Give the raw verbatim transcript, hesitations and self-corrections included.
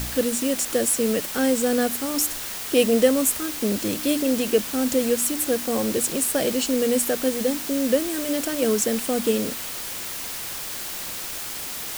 kritisiert, dass sie mit eiserner Faust gegen Demonstranten, die gegen die geplante Justizreform des israelischen Ministerpräsidenten Benjamin Netanyahu sind, vorgehen.